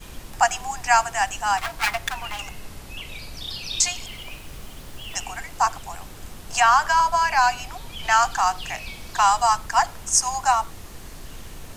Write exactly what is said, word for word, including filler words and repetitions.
பதிமூன்றாவது அதிகாரம் அடக்கமுடைமை. இந்த குறள் பார்க்க போறோம். யாகாவாராயினும் நா காக்க, காவாக்கால் சோகா